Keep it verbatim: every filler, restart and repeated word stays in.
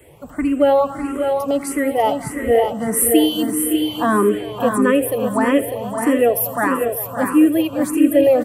pretty well, pretty well to make sure that the, the seed um, gets nice and wet so that it'll sprout. If you leave your seeds in there